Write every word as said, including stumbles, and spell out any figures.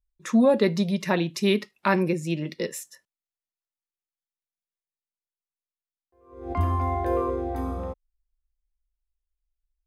Struktur der Digitalität angesiedelt ist.